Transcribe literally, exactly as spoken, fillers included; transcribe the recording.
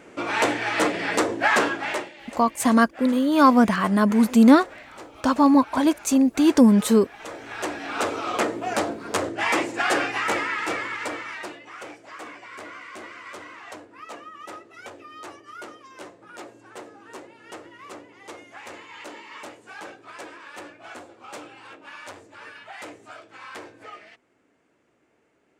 कक्षामा कुनै अवधारणा बुझ्दिनँ तब म अलिक चिन्तित हुन्छु।